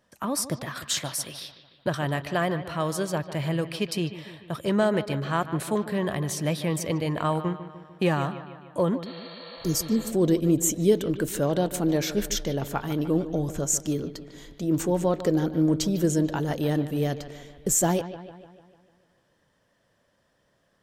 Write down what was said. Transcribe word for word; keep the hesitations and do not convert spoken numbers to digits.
Ausgedacht, schloss ich. Nach einer kleinen Pause sagte Hello Kitty, noch immer mit dem harten Funkeln eines Lächelns in den Augen: Ja, und? Das Buch wurde initiiert und gefördert von der Schriftstellervereinigung Authors Guild. Die im Vorwort genannten Motive sind aller Ehren wert. Es sei